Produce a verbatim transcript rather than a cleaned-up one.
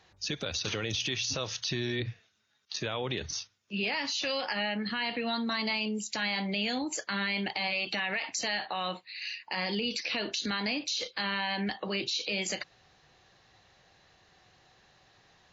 Super. So do you want to introduce yourself to to our audience? Yeah, sure. Um, hi, everyone. My name's Diane Niels. I'm a director of uh, Lead Coach Manage, um, which is a